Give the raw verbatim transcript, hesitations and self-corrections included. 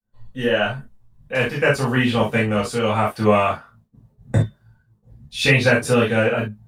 Yeah. I think that's a regional thing though, so you'll have to, uh change that to like a a